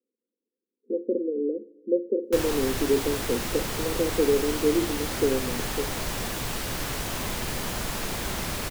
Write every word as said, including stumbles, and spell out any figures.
La formella mostra tre momenti del concetto narrato dall'embolismo stereomotico.